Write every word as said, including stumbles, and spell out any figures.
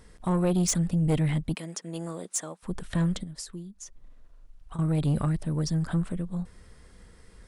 Already something bitter had begun to mingle itself with the fountain of sweets. Already Arthur was uncomfortable.